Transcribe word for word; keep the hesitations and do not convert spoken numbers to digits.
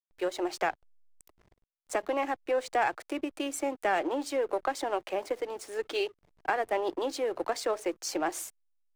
表しました。昨年発表したアクティビティセンターにじゅうごかしょの建設に続き、新たににじゅうごかしょを設置します。